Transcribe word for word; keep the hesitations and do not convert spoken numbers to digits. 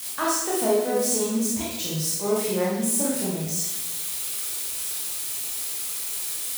Ask the favour of seeing his pictures or of hearing his symphonies.